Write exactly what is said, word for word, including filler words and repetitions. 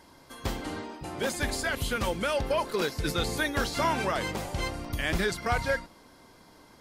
This exceptional male vocalist is a singer-songwriter, and his project